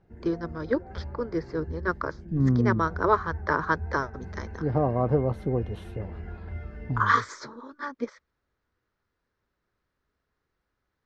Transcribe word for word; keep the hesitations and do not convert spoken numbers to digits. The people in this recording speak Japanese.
っていう名前よく聞くんですよね。なんか好きな漫画はハンターハンターみたいな。いや、あれはすごいですよ。うん、あ、そうなんです